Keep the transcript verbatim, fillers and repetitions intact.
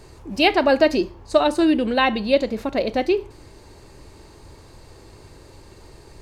jeetabal tati so a sowi ɗum laabi jeetati fota e tati